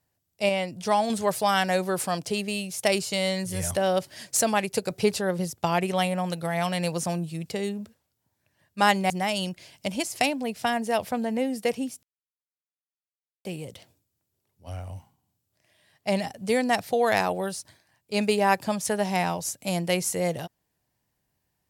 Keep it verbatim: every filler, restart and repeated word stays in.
and drones were flying over from T V stations and yeah. stuff. Somebody took a picture of his body laying on the ground, and it was on YouTube. My name, and his family finds out from the news that he's dead. Wow. And during that four hours, N B I comes to the house, and they said,